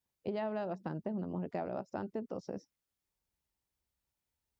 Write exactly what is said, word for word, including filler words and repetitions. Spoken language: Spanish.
ella habla bastante, es una mujer que habla bastante, entonces